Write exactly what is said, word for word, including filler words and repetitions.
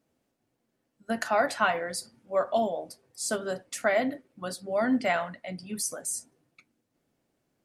The car tires were old, so the tread was worn down and useless.